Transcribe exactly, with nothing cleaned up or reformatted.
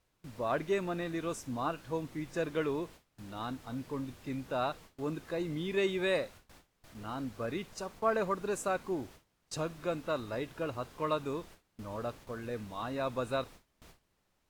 ಬಾಡ್ಗೆ ಮನೇಲಿರೋ smart home ಫೀಚರ್ಗಳು ನಾನ್ ಅನ್ಕೊಂಡಿದ್ಕಿಂತ ಒಂದ್ ಕೈ ಮೀರೇ ಇವೆ. ನಾನ್ ಬರೀ ಚಪ್ಪಾಳೆ ಹೊಡೆದ್ರೆ ಸಾಕು, ಛಗ್ ಅಂತ ಲೈಟ್ಗಳ್ ಹತ್ಕೊಳದು ನೋಡಕ್ಕೊಳ್ಳೆ ಮಾಯಾ ಬಜಾರ್.